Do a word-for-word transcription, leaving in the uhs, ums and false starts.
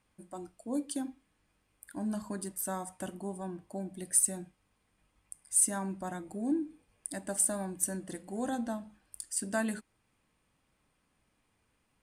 в Бангкоке. Он находится в торговом комплексе Siam Paragon. Это в самом центре города. Сюда легко